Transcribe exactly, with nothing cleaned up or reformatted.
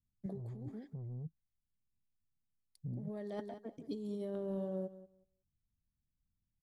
Goku. Mhm, mhm, mhm. Voilà. Et euh,